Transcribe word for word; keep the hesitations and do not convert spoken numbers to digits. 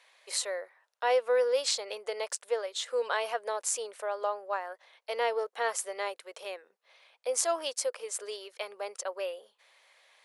Sir, I have a relation in the next village whom I have not seen for a long while, and I will pass the night with him. And so he took his leave and went away.